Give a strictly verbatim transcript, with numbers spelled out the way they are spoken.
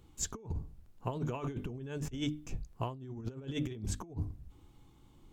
Sko. Han ga guttungen en fik. Han gjorde det vel i Grimsko.